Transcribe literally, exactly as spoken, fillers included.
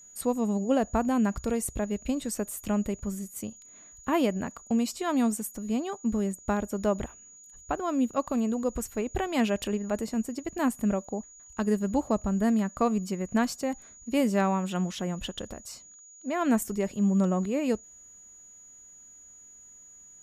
Słowo w ogóle pada na którejś z prawie pięciuset stron tej pozycji. A jednak umieściłam ją w zestawieniu, bo jest bardzo dobra. Wpadła mi w oko niedługo po swojej premierze, czyli w dwa tysiące dziewiętnastym roku, a gdy wybuchła pandemia kowid dziewiętnaście, wiedziałam, że muszę ją przeczytać. Miałam na studiach immunologię i od